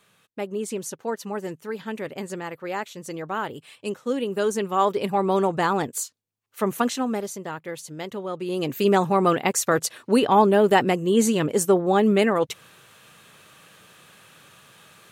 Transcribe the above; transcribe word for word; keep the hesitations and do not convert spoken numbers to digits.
Magnesium supports more than three hundred enzymatic reactions in your body, including those involved in hormonal balance. From functional medicine doctors to mental well-being and female hormone experts, we all know that magnesium is the one mineral to